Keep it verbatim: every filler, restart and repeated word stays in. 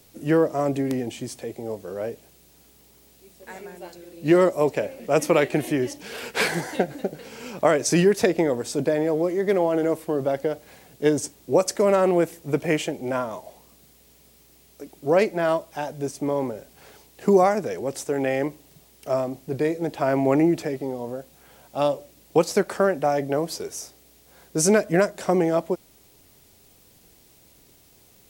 You're on duty and she's taking over, right? I'm on duty. You're, okay, that's what I confused. All right, so you're taking over. So Danielle, what you're going to want to know from Rebecca is what's going on with the patient now? Like right now at this moment. Who are they? What's their name? Um, the date and the time. When are you taking over? Uh, what's their current diagnosis? This is not, you're not coming up with